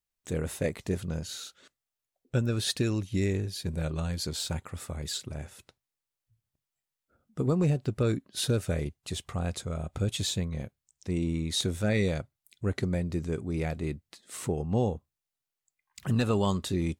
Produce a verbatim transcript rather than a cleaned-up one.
their effectiveness, and there were still years in their lives of sacrifice left. But when we had the boat surveyed just prior to our purchasing it, the surveyor recommended that we added four more. I never want to